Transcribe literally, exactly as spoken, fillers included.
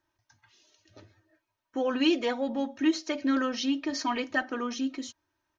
Pour lui, des robots plus technologiques sont l'étape logique suivante.